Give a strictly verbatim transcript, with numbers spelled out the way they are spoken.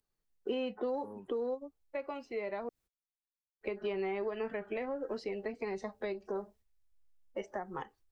¿Y tú, tú te consideras que tiene buenos reflejos o sientes que en ese aspecto estás mal?